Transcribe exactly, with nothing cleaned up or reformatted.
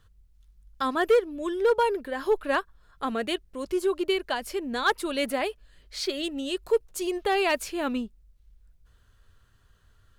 আমাদের মূল্যবান গ্রাহকরা আমাদের প্রতিযোগীদের কাছে না চলে যায় সেই নিয়ে খুব চিন্তায় আছি আমি।